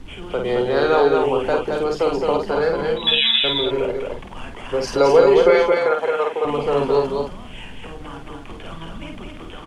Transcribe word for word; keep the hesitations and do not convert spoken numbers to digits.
يعني أنا لو ما خدتش مثلا خلاص هنام كمل. بس لو بقالي شوية ممكن أحب أركب مثلا بالظبط.